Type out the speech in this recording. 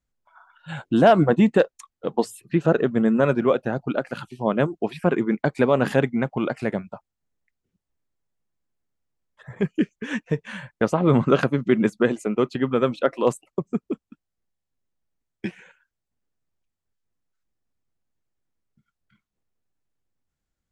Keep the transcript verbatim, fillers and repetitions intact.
لا ما دي ت... بص، في فرق بين ان انا دلوقتي هاكل اكله خفيفه وانام، وفي فرق بين اكله بقى انا خارج ناكل اكله جامده. يا صاحبي ما ده خفيف بالنسبه لي، سندوتش جبنه ده مش اكل اصلا.